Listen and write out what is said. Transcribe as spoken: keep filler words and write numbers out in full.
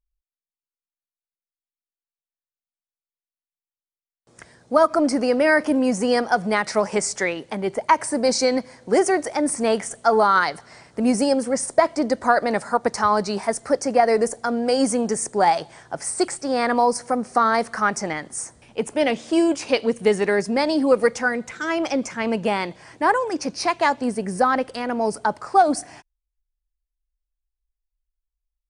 Welcome to the American Museum of Natural History and its exhibition, Lizards and Snakes Alive. The museum's respected Department of Herpetology has put together this amazing display of sixty animals from five continents. It's been a huge hit with visitors, many who have returned time and time again, not only to check out these exotic animals up close,